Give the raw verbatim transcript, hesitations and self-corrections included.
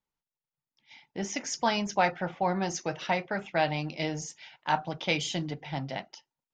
This explains why performance with hyperthreading is application dependent.